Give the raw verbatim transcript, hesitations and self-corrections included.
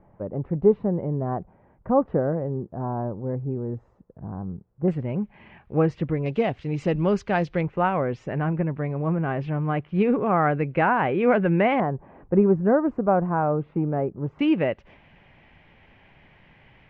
it. And tradition in that culture, and uh, where he was um, visiting, was to bring a gift. And he said, most guys bring flowers, and I'm going to bring a womanizer. I'm like, you are the guy. You are the man. But he was nervous about how she might receive it.